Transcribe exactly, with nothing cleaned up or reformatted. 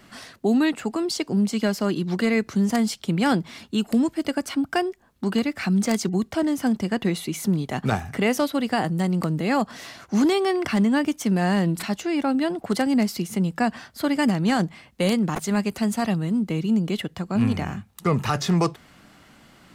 몸을 조금씩 움직여서 이 무게를 분산시키면 이 고무 패드가 잠깐 무게를 감지하지 못하는 상태가 될 수 있습니다. 네. 그래서 소리가 안 나는 건데요. 운행은 가능하겠지만 자주 이러면 고장이 날 수 있으니까 소리가 나면 맨 마지막에 탄 사람은 내리는 게 좋다고 합니다. 음, 그럼 닫힌 버튼